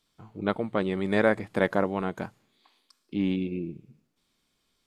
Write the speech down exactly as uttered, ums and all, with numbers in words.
una compañía minera que extrae carbón acá. Y